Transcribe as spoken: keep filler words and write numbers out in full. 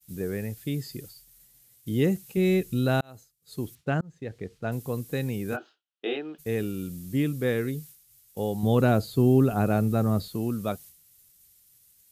de beneficios. Y es que las sustancias que están contenidas en el bilberry o mora azul, arándano azul,